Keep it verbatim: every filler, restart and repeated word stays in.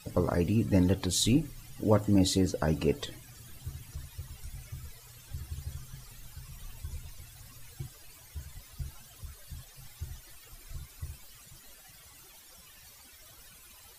Apple I D. Then let us see what message I get.